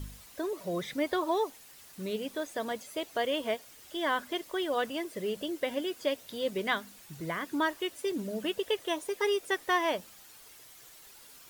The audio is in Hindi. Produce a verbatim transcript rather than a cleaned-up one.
तुम होश में तो हो? मेरी तो समझ से परे है कि आखिर कोई ऑडियंस रेटिंग पहले चेक किए बिना ब्लैक मार्केट से मूवी टिकट कैसे खरीद सकता है?